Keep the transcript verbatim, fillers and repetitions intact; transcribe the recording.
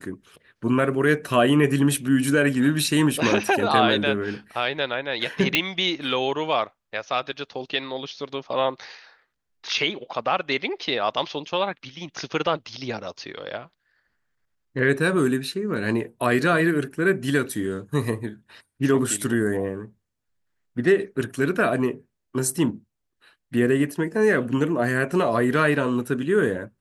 Bunlar buraya tayin edilmiş büyücüler gibi bir şeymiş mantıken temelde Aynen. böyle. Aynen aynen. Ya derin bir lore'u var. Ya sadece Tolkien'in oluşturduğu falan şey o kadar derin ki adam sonuç olarak bildiğin sıfırdan dil yaratıyor ya. Evet abi öyle bir şey var. Hani ayrı ayrı ırklara dil atıyor. Dil Çok ilginç. oluşturuyor yani. Bir de ırkları da hani nasıl diyeyim bir yere getirmekten ya bunların hayatını ayrı ayrı anlatabiliyor ya.